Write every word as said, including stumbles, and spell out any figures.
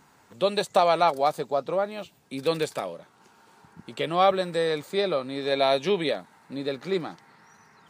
dónde estaba el agua hace cuatro años y dónde está ahora. Y que no hablen del cielo, ni de la lluvia, ni del clima.